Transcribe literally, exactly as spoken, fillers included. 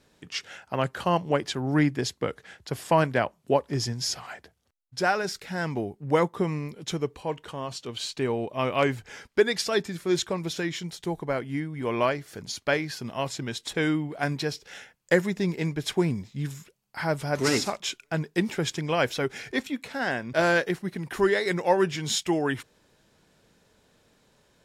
And I can't wait to read this book to find out what is inside. Dallas Campbell, welcome to the podcast of Still. I've been excited for this conversation to talk about you, your life and space and Artemis two and just everything in between. You've have had Great. such an interesting life. So if you can, uh, if we can create an origin story.